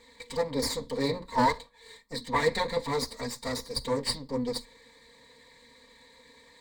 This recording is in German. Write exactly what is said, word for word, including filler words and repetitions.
des Supreme Court ist weiter gefasst als das des deutschen Bundes.